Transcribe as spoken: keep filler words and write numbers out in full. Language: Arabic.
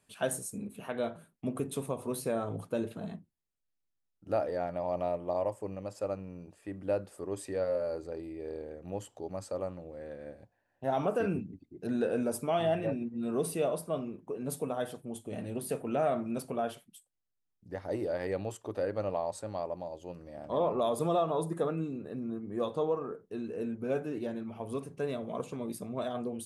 مش حاسس ان في حاجة ممكن تشوفها في روسيا مختلفة يعني. لا يعني هو انا اللي اعرفه ان مثلا في بلاد في روسيا زي موسكو مثلا، وفي هي عامة اللي اللي اسمعه في يعني بلاد. ان روسيا اصلا الناس كلها عايشة في موسكو، يعني روسيا كلها الناس كلها عايشة في موسكو. دي حقيقة، هي موسكو تقريبا العاصمة على ما اظن يعني اه ال... العاصمة، لا انا قصدي كمان ان إن يعتبر ال- البلاد يعني المحافظات التانية او معرفش هما بيسموها ايه عندهم